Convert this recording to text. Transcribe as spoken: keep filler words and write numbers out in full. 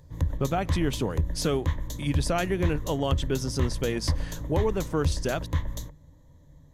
But back to your story. So you decide you're going to launch a business in the space. What were the first steps?